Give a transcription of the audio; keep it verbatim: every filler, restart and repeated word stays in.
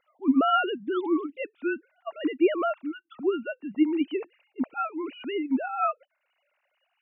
Normale Birnengipfel auf eine dermaßen natursatte, sinnliche, in Farben schwelgende Art.